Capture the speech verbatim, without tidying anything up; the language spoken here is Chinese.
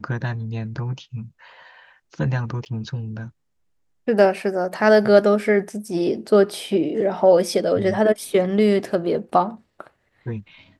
歌单里面都挺分量都挺重的。是的，是的，他的歌都是自己作曲，然后写的，我觉得对他的旋律特别棒。对，